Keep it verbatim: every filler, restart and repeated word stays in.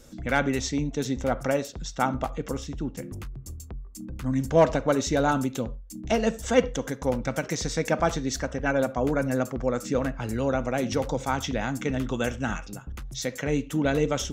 mirabile sintesi tra press, stampa e prostitute. Non importa quale sia l'ambito, è l'effetto che conta, perché se sei capace di scatenare la paura nella popolazione, allora avrai gioco facile anche nel governarla. Se crei tu la leva su